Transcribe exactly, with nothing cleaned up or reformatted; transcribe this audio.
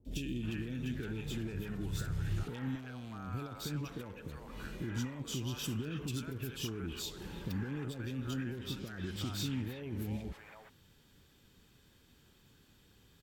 e grande querer que levemos é uma relação de troca. Os nossos estudantes e professores, também os agentes universitários que se envolvem